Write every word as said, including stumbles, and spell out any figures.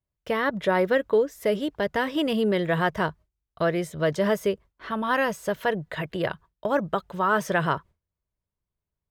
Cab driver को सही पता ही नहीं मिल रहा था और इस वजह से हमारा सफर घटिया और बकवास रहा।